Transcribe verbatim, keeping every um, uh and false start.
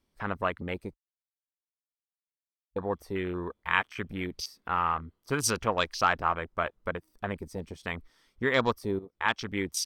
kind of like make it able to attribute, um, so this is a total like side topic, but but it, I think it's interesting. You're able to attribute